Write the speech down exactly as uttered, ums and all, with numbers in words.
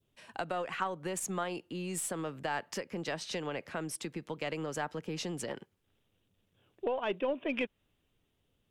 about how this might ease some of that congestion when it comes to people getting those applications in? Well, I don't think it's